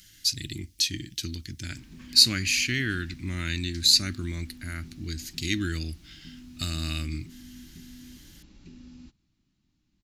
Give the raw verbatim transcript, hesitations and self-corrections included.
fascinating to, to look at that. So I shared my new Cybermonk app with Gabriel. Um,